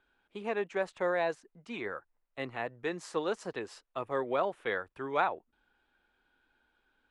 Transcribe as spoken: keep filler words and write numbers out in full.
He had addressed her as dear, and had been solicitous of her welfare throughout.